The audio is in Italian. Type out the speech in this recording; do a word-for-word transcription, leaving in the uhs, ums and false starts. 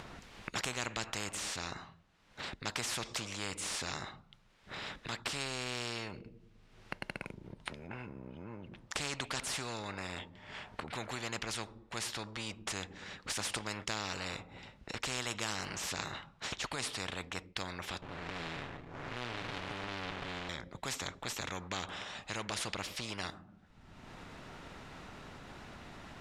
Ma che garbatezza, ma che sottigliezza, ma che... che educazione con cui viene preso questo beat, questa strumentale, che eleganza. Cioè questo è il reggaeton fatto. Questa, questa è roba, è roba sopraffina.